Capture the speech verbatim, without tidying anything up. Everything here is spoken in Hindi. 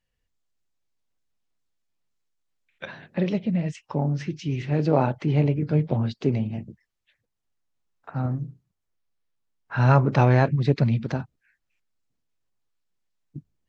अरे लेकिन ऐसी कौन सी चीज है जो आती है लेकिन कभी पहुंचती नहीं है? हाँ। हाँ बताओ यार, मुझे तो नहीं पता।